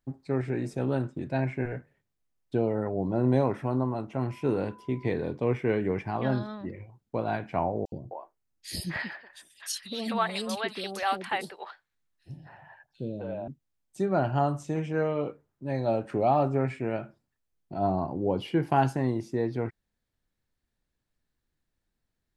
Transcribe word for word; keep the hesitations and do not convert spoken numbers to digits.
就是一些问题，但是就是我们没有说那么正式的 ticket， 都是有啥问题过来找我。希望你们问题不要太多。对，基本上其实那个主要就是，呃，我去发现一些就是。